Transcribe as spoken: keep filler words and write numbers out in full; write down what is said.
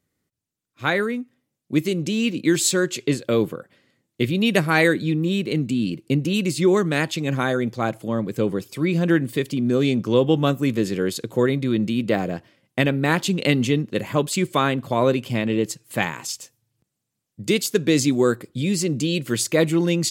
Hiring? With Indeed, your search is over. If you need to hire, you need Indeed. Indeed is your matching and hiring platform with over three hundred fifty million global monthly visitors, according to Indeed data, and a matching engine that helps you find quality candidates fast. Ditch the busy work. Use Indeed for scheduling,